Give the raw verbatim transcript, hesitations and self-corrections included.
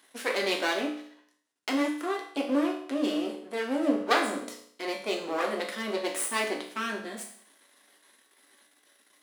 for anybody, and I thought it might be there really wasn't anything more than a kind of excited fondness.